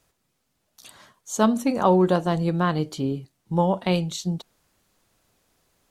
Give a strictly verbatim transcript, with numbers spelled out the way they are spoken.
Something older than humanity, more ancient.